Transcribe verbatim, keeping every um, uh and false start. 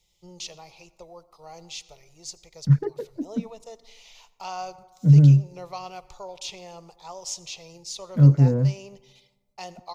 and I hate the word grunge, but I use it because people are familiar with it. Uh, thinking mm-hmm. Nirvana, Pearl Jam, Alice in Chains, sort of okay. in that vein. And